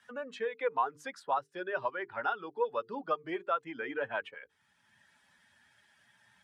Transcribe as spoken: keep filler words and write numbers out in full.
આનંદ છે કે માનસિક સ્વાસ્થ્યને હવે ઘણા લોકો વધુ ગંભીરતાથી લઈ રહ્યા છે.